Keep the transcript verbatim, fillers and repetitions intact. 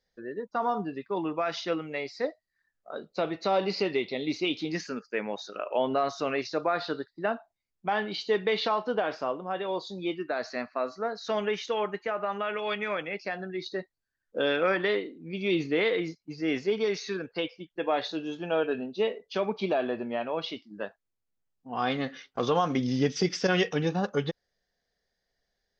dedi. Tamam dedik, olur başlayalım neyse. Tabii ta lisedeyken, lise ikinci sınıftayım o sıra. Ondan sonra işte başladık filan. Ben işte beş altı ders aldım. Hadi olsun yedi ders en fazla. Sonra işte oradaki adamlarla oynaya oynaya kendim de işte e, öyle video izleye iz- izleye izleye geliştirdim. Teknikle başta düzgün öğrenince çabuk ilerledim yani o şekilde. Aynen. O zaman bir yedi sekiz sene önce, önceden önce